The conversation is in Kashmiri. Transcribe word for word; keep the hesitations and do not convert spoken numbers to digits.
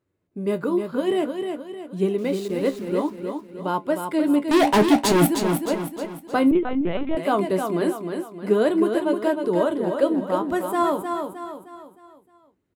مےٚ گوٚو حٲرت ییٚلہِ مےٚ شےٚ رٮ۪تھ برٛونٛہہ واپس کٔرمٕتہِ اکہِ چیزٕ باپت پننس بینک اکاونٹس منٛز غٲر متوقع طور رقم واپس آو۔